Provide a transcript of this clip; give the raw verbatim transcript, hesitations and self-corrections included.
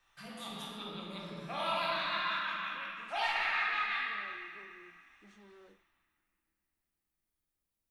还挺出名的。就是